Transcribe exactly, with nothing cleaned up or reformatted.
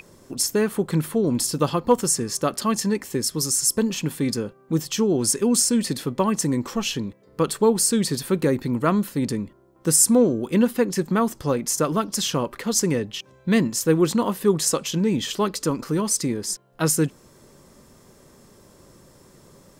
therefore conformed to the hypothesis that Titanichthys was a suspension feeder, with jaws ill-suited for biting and crushing, but well-suited for gaping ram feeding. The small, ineffective mouthplates that lacked a sharp cutting edge meant they would not have filled such a niche like Dunkleosteus, as the